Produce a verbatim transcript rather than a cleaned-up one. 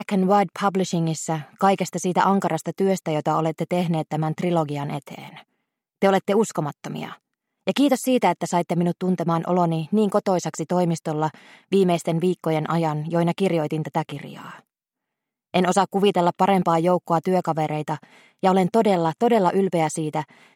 Black and White Publishingissa kaikesta siitä ankarasta työstä, jota olette tehneet tämän trilogian eteen. Te olette uskomattomia. Ja kiitos siitä, että saitte minut tuntemaan oloni niin kotoisaksi toimistolla viimeisten viikkojen ajan, joina kirjoitin tätä kirjaa. En osaa kuvitella parempaa joukkoa työkavereita, ja olen todella, todella ylpeä siitä,